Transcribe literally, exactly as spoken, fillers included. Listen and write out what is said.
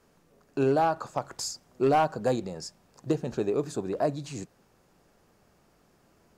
lack facts, lack guidance, definitely the office of the I G G should